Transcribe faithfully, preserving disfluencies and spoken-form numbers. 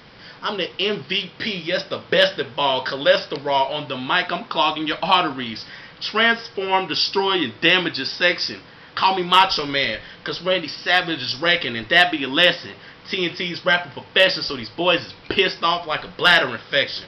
I'm the M V P, yes, the best at ball. Cholesterol on the mic, I'm clogging your arteries. Transform, destroy, and damage your section. Call me Macho Man, cause Randy Savage is wrecking, and that be a lesson. T N T's rapping profession, so these boys is pissed off like a bladder infection.